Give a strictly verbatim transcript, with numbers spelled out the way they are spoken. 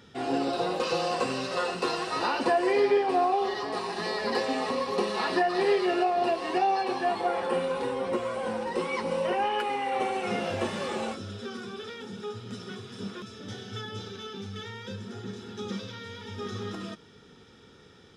I said, leave me alone. I said, leave me alone. Let me know it's that